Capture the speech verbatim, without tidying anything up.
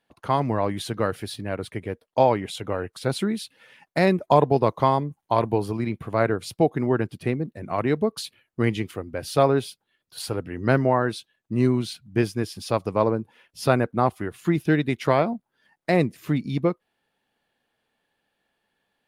dot com, where all you cigar aficionados could get all your cigar accessories, and audible dot com. Audible is a leading provider of spoken word entertainment and audiobooks, ranging from bestsellers to celebrity memoirs, news, business, and self-development. Sign up now for your free thirty-day trial and free ebook